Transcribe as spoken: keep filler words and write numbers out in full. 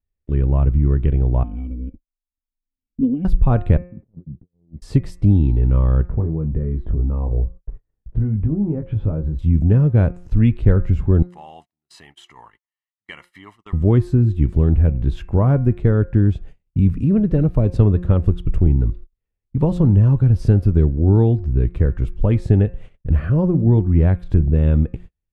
A lot of you are getting a lot out of it. The last podcast, sixteen in our twenty-one days to a novel. Through doing the exercises, you've now got three characters who are involved in the same story. You've got a feel for their voices, you've learned how to describe the characters, you've even identified some of the conflicts between them. You've also now got a sense of their world, the characters' place in it, and how the world reacts to them.